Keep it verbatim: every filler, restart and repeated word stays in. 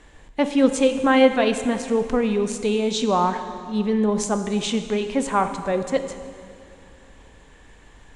If you'll take my advice, Miss Roper, you'll stay as you are, even though somebody should break his heart about it.